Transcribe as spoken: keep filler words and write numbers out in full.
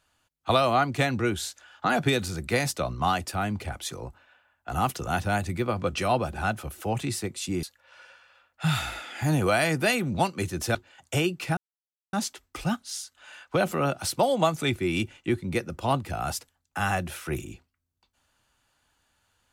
Hello, I'm Ken Bruce. I appeared as a guest on My Time Capsule, and after that I had to give up a job I'd had for forty-six years. Anyway, they want me to tell Acast Plus, where for a, a small monthly fee you can get the podcast ad-free.